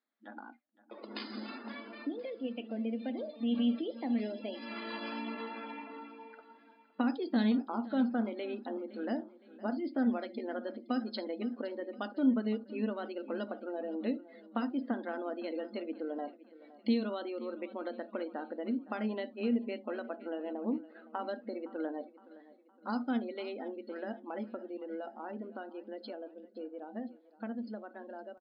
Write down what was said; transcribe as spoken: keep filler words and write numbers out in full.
நீங்கள் கேட்டுக்கொண்டிருப்பது பிபிசி தமிழோசை. பாகிஸ்தானின் ஆப்கானிஸ்தான் எல்லையை அண்மித்துள்ள வஜிரிஸ்தான் வடக்கில் நடந்த துப்பாக்கிச் சண்டையில் குறைந்தது பத்தொன்பது தீவிரவாதிகள் கொல்லப்பட்டுள்ளனர் என்று பாகிஸ்தான் ராணுவ அதிகாரிகள் தெரிவித்துள்ளனர். தீவிரவாதி ஒருவர் மேற்கொண்ட தற்கொலை தாக்குதலில் படையினர் ஏழு பேர் கொல்லப்பட்டுள்ளனர் எனவும் அவர் தெரிவித்துள்ளனர். ஆப்கான் எல்லையை அண்மித்துள்ள மலைப்பகுதியில் உள்ள ஆயுதம் தாங்கிய கிளர்ச்சியாளர்களுக்கு எதிராக கடந்த சில வருடங்களாக